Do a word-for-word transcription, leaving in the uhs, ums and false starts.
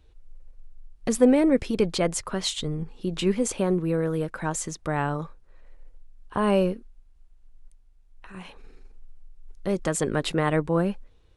As the man repeated Jed's question, he drew his hand wearily across his brow. I... I... It doesn't much matter, boy.